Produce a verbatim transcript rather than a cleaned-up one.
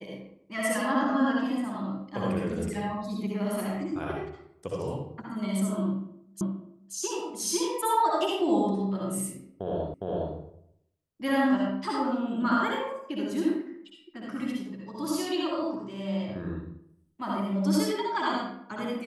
え、いや、それまだまだケンさんも、あの、あ、どちらも聞いてください。はい。どうぞ。あとね、その、心、心臓のエコーを取ったんですよ。おお。で、なんか、多分、まあ、当たり前ですけど、準が来る人ってお年寄りが多くて、うん、まあ、でも、お年寄りだから、あれって